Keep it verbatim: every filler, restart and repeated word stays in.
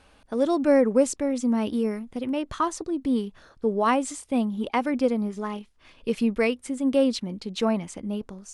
A little bird whispers in my ear that it may possibly be the wisest thing he ever did in his life if he breaks his engagement to join us at Naples.